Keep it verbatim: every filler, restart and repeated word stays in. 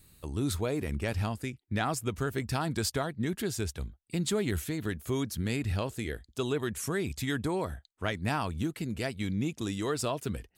Lose weight and get healthy? Now's the perfect time to start Nutrisystem. Enjoy your favorite foods made healthier, delivered free to your door. Right now, you can get Uniquely Yours Ultimate,